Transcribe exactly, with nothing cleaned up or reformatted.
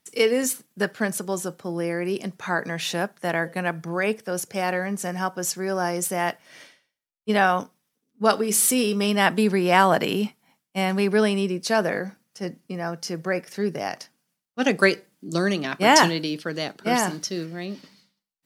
It is the principles of polarity and partnership that are going to break those patterns and help us realize that, you know, what we see may not be reality, and we really need each other to, you know, to break through that. What a great learning opportunity yeah. for that person yeah. too, right?